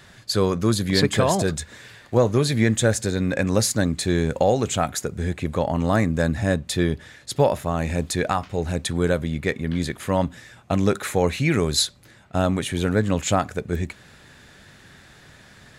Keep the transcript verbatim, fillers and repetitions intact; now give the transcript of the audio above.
So those of you What's interested, well, those of you interested in, in listening to all the tracks that Bohookie have got online, then head to Spotify, head to Apple, head to wherever you get your music from, and look for Heroes, um, which was an original track that Bohookie...